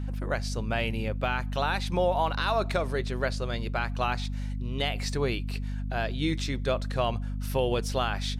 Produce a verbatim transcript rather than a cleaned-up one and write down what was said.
for WrestleMania Backlash. More on our coverage of WrestleMania Backlash next week. Uh, YouTube.com forward slash